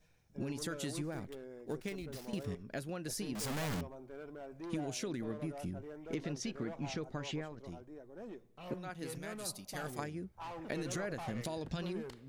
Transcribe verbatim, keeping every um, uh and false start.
when he searches you out? Or can you deceive him as one deceives a man? He will surely rebuke you, if in secret you show partiality. Will not his majesty terrify you, and the dread of him fall upon you?